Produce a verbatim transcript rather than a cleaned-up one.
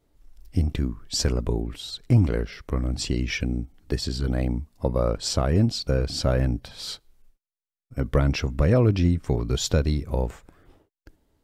Into syllables, English pronunciation. This is the name of a science, the science, a branch of biology for the study of